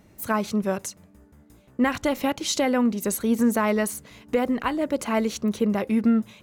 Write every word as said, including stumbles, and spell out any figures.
reichen wird. Nach der Fertigstellung dieses Riesenseiles werden alle beteiligten Kinder üben,